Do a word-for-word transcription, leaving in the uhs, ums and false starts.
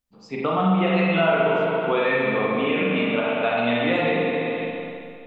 Si toman viajes largos, pueden dormir mientras están en el viaje.